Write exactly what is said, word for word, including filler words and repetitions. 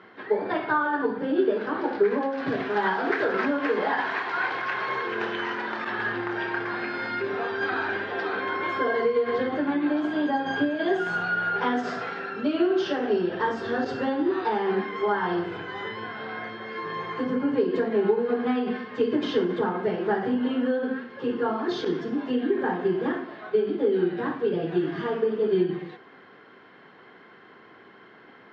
Vỗ tay to lên một tí để có một nụ hôn thật là ấn tượng hơn nữa ạ. So ladies and gentlemen, they say that kiss as neutrally as husband and wife. Thưa quý vị, trong ngày vui hôm nay chỉ thực sự trọn vẹn và thiêng liêng hơn khi có sự chứng kiến và dìu dắt đến từ các vị đại diện hai bên gia đình.